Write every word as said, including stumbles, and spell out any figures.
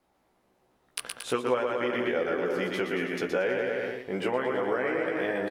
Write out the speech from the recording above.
So glad to be together with each of you today, enjoying the rain and